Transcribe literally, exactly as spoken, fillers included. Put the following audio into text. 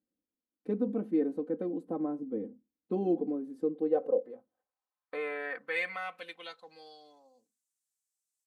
¿Qué tú prefieres o qué te gusta más ver? Tú, como decisión tuya propia. Eh, ¿ve más películas como